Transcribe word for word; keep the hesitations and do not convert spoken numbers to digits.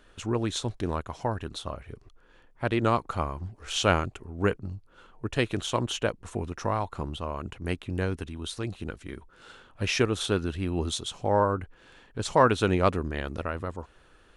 There's really something like a heart inside him. Had he not come, or sent, or written, or taken some step before the trial comes on to make you know that he was thinking of you, I should have said that he was as hard, as hard as any other man that I've ever